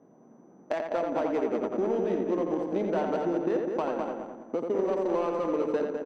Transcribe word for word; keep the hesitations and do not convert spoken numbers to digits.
একটা ভাগ্যের কথা, কোনদিন কোন মুসলিম রাজনীতি হতে পারে না। রাসূলুল্লাহ সাল্লাল্লাহু আলাইহি ওয়াসাল্লাম বলেছেন